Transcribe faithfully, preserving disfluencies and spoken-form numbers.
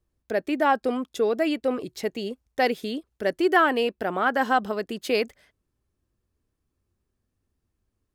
प्रतिदातुं चोदयितुम् इच्छति तर्हि प्रतिदाने प्रमादः भवति चेत्